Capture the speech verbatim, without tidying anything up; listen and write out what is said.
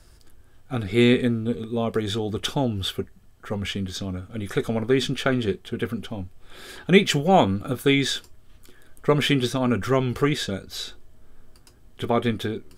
And here in the library is all the toms for Drum Machine Designer, and you click on one of these and change it to a different tom. And each one of these Drum Machine Designer drum presets divided into